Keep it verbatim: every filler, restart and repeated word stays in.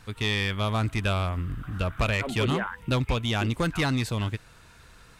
che va avanti da, da parecchio, da no? Da un po' di anni. Quanti anni sono che